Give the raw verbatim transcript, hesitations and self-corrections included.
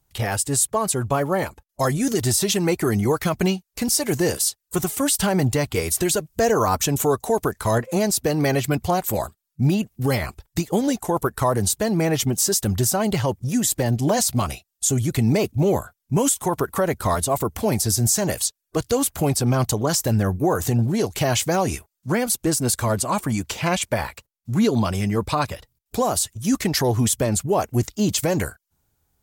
Cast is sponsored by Ramp. Are you the decision maker in your company? Consider this. For the first time in decades, there's a better option for a corporate card and spend management platform. Meet Ramp, the only corporate card and spend management system designed to help you spend less money so you can make more. Most corporate credit cards offer points as incentives, but those points amount to less than their worth in real cash value. Ramp's business cards offer you cash back, real money in your pocket. Plus, you control who spends what with each vendor.